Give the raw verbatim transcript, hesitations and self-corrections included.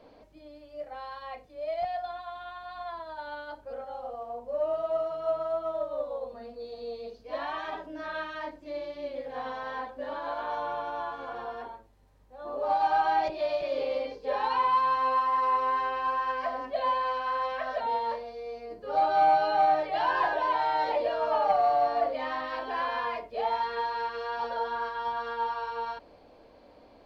Сиротела кругом, несчастна сирота. Ой, несчастье, доля рая хотела.